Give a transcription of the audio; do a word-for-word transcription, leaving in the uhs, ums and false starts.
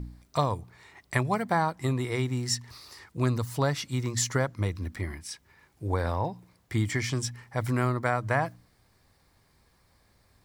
Oh, and what about in the eighties when the flesh-eating strep made an appearance? Well, pediatricians have known about that